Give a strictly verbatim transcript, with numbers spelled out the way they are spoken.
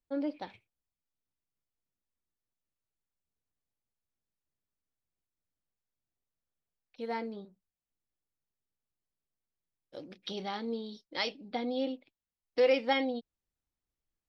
¿Dónde está? Que Dani. Que Dani. Ay, Daniel. Tú eres Dani.